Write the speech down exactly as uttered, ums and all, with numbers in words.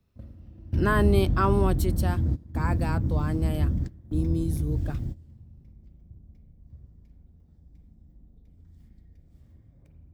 Naanị anwụ ọchịcha ka a ga-atụ anya ya n'ime izu ụka.